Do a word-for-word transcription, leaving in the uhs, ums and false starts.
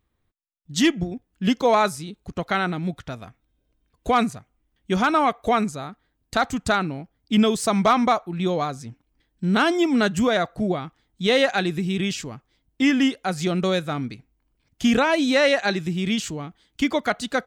Jibu liko wazi kutokana na muktadha. Kwanza, Yohana wa kwanza tatu tano ina usambamba ulio wazi. Nanyi mnajua ya kuwa yeye alidhihirishwa ili aziondoe dhambi. Kirai yeye alidhihirishwa kiko katika